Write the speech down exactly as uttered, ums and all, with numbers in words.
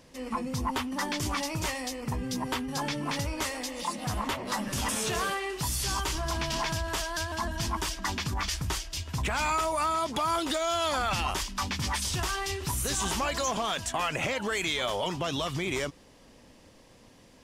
Cowabunga! This is Michael Hunt on Head Radio, owned by Love Media.